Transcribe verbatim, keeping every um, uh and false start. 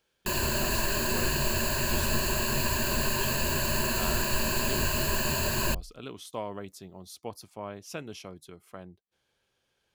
a little star rating on Spotify, send the show to a friend.